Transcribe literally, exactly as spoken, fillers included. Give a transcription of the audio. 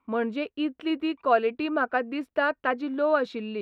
म्हणजे इतली ती कॉलिटी म्हाका दिसता ताजी लोव आशिल्ली.